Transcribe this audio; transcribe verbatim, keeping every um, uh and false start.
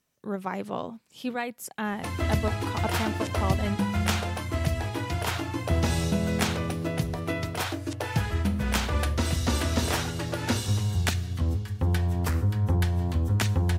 revival. He writes uh, a book, a pamphlet called In-